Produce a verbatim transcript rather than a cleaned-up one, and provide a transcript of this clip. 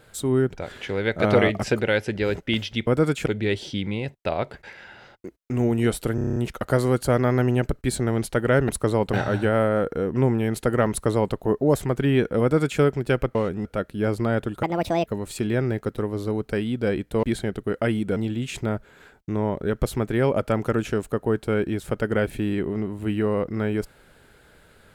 Так, человек, который а, собирается делать пи эйч ди вот это... по биохимии, так. Ну, у нее страничка, оказывается, она на меня подписана в Инстаграме, сказала там, а я, ну, мне Инстаграм сказал такой, о, смотри, вот этот человек на тебя подписан. Так, я знаю только одного человека во вселенной, которого зовут Аида, и то подписан я такой, Аида, не лично, но я посмотрел, а там, короче, в какой-то из фотографий в ее, на ее